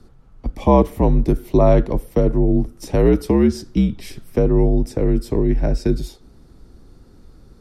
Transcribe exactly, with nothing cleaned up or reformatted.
Apart from the flag of federal territories, each federal territory has its